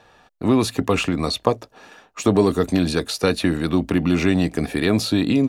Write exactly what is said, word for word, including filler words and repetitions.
Вылазки пошли на спад, что было как нельзя кстати ввиду приближения конференции и